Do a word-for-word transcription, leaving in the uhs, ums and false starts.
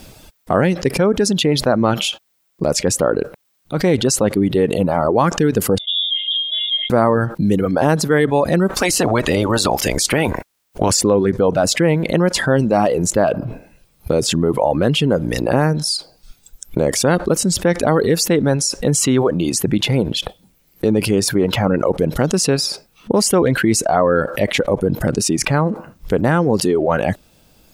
Alright, the code doesn't change that much. Let's get started. Okay, just like we did in our walkthrough, the first of our minimum ads variable and replace it with a resulting string. We'll slowly build that string and return that instead. Let's remove all mention of min ads. Next up, let's inspect our if statements and see what needs to be changed. In the case we encounter an open parenthesis, we'll still increase our extra open parentheses count, but now we'll do one extra